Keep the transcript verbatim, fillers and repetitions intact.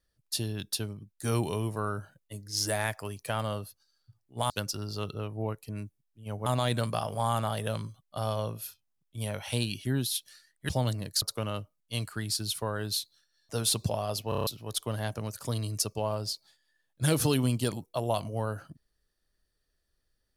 to to go over exactly kind of line expenses of, of what can, you know, line item by line item of, you know, hey, here's your plumbing it's going to increase as far as those supplies, what, what's going to happen with cleaning supplies. And hopefully we can get a lot more